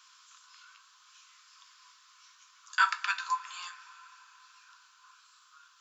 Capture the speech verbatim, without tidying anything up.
А поподробнее?